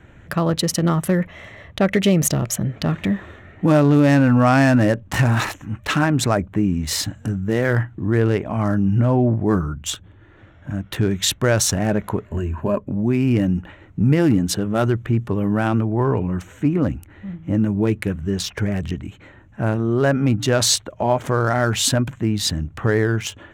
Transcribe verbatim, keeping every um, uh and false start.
psychologist and author, Doctor James Dobson. Doctor? Well, Luann and Ryan, at uh, times like these, there really are no words uh, to express adequately what we and millions of other people around the world are feeling mm-hmm. in the wake of this tragedy. Uh, let me just offer our sympathies and prayers